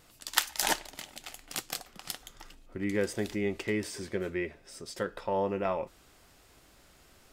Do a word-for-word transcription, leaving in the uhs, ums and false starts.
Who do you guys think the encased is going to be? So start calling it out.